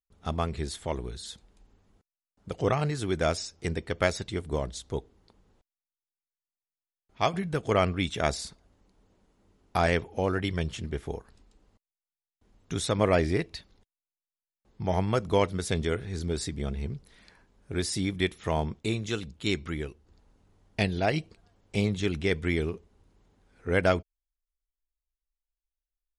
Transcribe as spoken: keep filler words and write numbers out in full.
among his followers. The Quran is with us in the capacity of God's book. How did the Quran reach us? I have already mentioned before. To summarize it, Muhammad, God's messenger, his mercy be on him, received it from Angel Gabriel. And like Angel Gabriel read out